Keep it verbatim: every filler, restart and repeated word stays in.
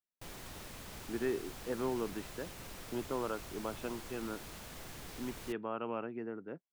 Biri ebe olurdu işte. Simit olarak başlangıç yerine simit diye bağıra bağıra gelirdi.